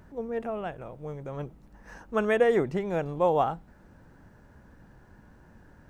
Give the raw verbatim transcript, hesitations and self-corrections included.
ก็ไม่เท่าไหร่หรอกมึงแต่มันมันไม่ได้อยู่ที่เงินป่ะวะ